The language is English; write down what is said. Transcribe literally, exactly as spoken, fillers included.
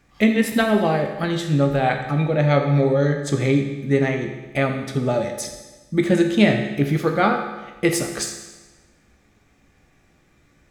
And it's not a lot. I need you to know that I'm going to have more to hate than I am to love it. Because again, if you forgot, it sucks.